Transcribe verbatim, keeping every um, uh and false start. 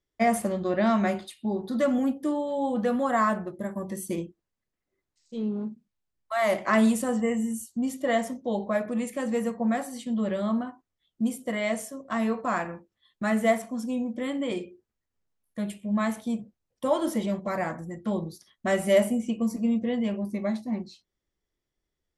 essa no dorama é que, tipo, tudo é muito demorado pra acontecer. Sim. É, aí isso às vezes me estressa um pouco. Aí por isso que às vezes eu começo a assistir um dorama, me estresso, aí eu paro. Mas essa eu consegui me prender. Então, tipo, por mais que todos sejam parados, né? Todos. Mas essa em si conseguiu me prender, eu gostei bastante.